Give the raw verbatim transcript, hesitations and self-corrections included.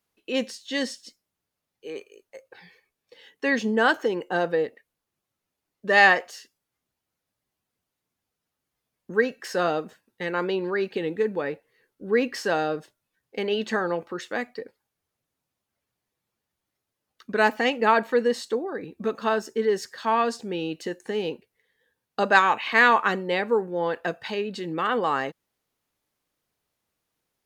It's just i there's nothing of it that reeks of, and I mean reek in a good way, reeks of an eternal perspective. But I thank God for this story because it has caused me to think about how I never want a page in my life